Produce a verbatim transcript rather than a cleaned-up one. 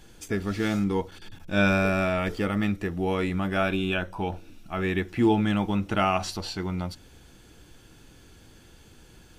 stai facendo, eh, chiaramente vuoi magari, ecco, avere più o meno contrasto a seconda